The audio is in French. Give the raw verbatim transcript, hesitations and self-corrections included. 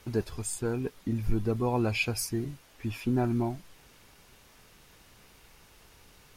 D'être seul, il veut d'abord la chasser, puis finalement…